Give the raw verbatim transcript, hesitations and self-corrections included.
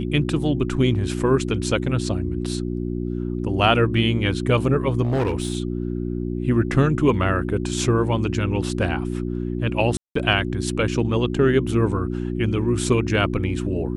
the interval between his first and second assignments, the latter being as governor of the Moros, he returned to America to serve on the general staff and also to act as special military observer in the Russo-Japanese War.